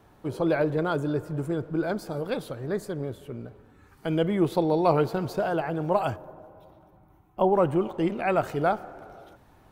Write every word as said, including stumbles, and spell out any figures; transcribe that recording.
ويصلي على الجنائز التي دفنت بالأمس، هذا غير صحيح، ليس من السنة. النبي صلى الله عليه وسلم سأل عن امرأة أو رجل، قيل على خلاف،